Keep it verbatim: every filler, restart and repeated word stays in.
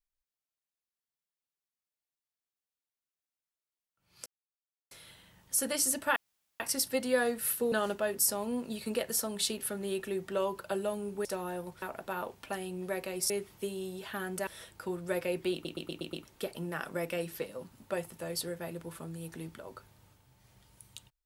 So this is a practice video for Banana Boat song. You can get the song sheet from the Igloo blog along with style about playing reggae with the handout called Reggae Beat, beat, beat, beat, beat, getting that reggae feel. Both of those are available from the Igloo blog.